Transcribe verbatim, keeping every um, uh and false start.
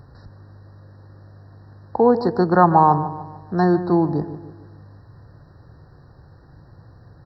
котик игроман на ютубе.